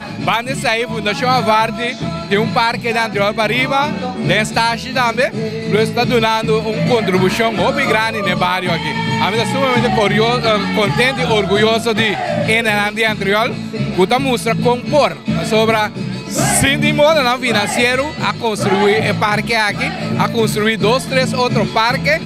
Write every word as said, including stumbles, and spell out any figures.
Van de sair Fundação Verde, tem um parque dentro de Pariba, tem estágio também, nós está dando uma contribuição muito grande no bairro aqui. A gente está sumamente curioso, contente e orgulhoso de entrar dentro de que mostra compor sobre sim de modo não financeiro a construir o parque aqui, a construir dois, três outros parques